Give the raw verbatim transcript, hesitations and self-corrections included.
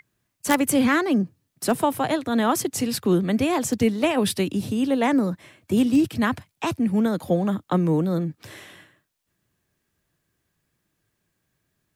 Tager vi til Herning, så får forældrene også et tilskud, men det er altså det laveste i hele landet. Det er lige knap atten hundrede kroner om måneden.